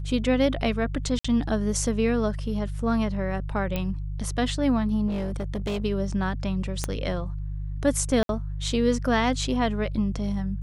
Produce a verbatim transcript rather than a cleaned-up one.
She dreaded a repetition of the severe look he had flung at her at parting, especially when he knew that the baby was not dangerously ill. But still, she was glad she had written to him.